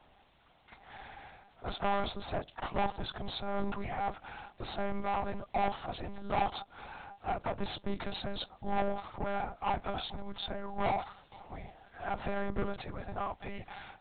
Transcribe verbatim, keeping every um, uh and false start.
As far as the said cloth is concerned, we have the same vowel in off as in lot, uh, but this speaker says roth, where I personally would say roth. We have variability with an R P